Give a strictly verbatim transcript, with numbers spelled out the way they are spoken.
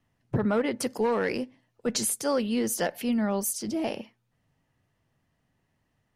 Promoted to glory, which is still used at funerals today.